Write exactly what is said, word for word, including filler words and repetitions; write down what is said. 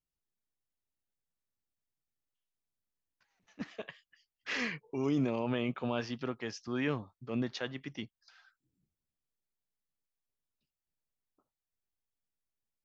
Uy, no, men, ¿cómo así? ¿Pero qué estudio? ¿Dónde ChatGPT?